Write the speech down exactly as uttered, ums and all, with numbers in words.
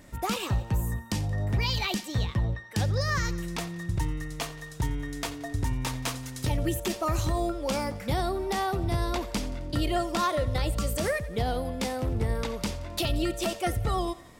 That helps. Great idea. Good luck. Can we skip our homework? No, no, no. Eat a lot of nice dessert? No, no, no. Can you take us both?